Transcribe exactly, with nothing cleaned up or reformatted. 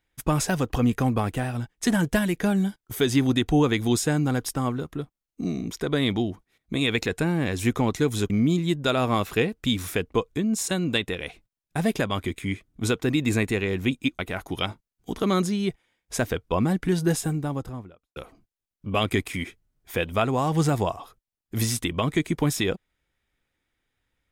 Vous pensez à votre premier compte bancaire, là. Tu sais, dans le temps à l'école, là, vous faisiez vos dépôts avec vos scènes dans la petite enveloppe, là. Hum, c'était bien beau. Mais avec le temps, à ce vieux compte-là vous a milliers de dollars en frais, puis vous ne faites pas une scène d'intérêt. Avec la Banque Q, vous obtenez des intérêts élevés et un bancaire courant. Autrement dit, ça fait pas mal plus de scènes dans votre enveloppe, là. Banque Q. Faites valoir vos avoirs. Visitez banque q point c a.